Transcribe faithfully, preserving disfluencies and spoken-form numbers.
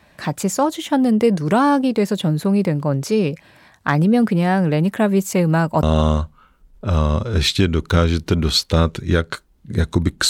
같이 써주셨는데 누락이 돼서 전송이 된 건지 아니면 그냥 레니 크라비츠의 음악 어... 아, 어, ještě dokážete dostat jak jakoby k